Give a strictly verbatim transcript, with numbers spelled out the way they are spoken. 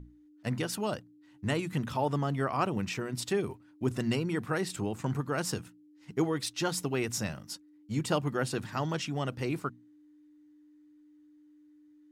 And guess what? Now you can call them on your auto insurance too with the Name Your Price tool from Progressive. It works just the way it sounds. You tell Progressive how much you want to pay for